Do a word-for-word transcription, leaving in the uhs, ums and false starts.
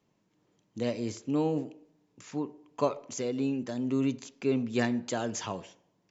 there is no food court selling Tandoori Chicken behind Charles' house